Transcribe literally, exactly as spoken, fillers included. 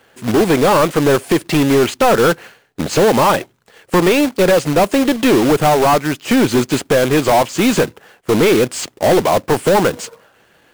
moving on from their fifteen-year starter, and so am I. For me, it has nothing to do with how Rodgers chooses to spend his offseason. For me, it's all about performance.